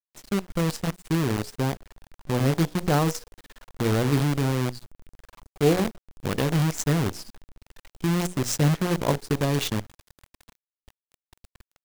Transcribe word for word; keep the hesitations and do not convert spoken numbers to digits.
still a person feels that whatever he does, wherever he goes, or whatever he says, he is the center of observation.